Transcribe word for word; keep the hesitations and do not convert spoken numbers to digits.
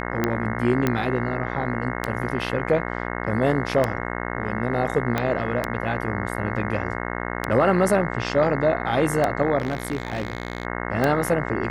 هو مديني ميعاد ان انا اروح اعمل انترفيو في الشركه كمان شهر، وان انا اخد معايا الاوراق بتاعتي والمستندات الجاهزه. لو انا مثلا في الشهر ده عايز اطور نفسي في حاجه، يعني انا مثلا في